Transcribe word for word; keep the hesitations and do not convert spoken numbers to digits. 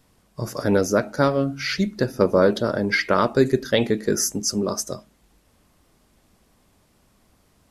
Auf einer Sackkarre schiebt der Verwalter einen Stapel Getränkekisten zum Laster.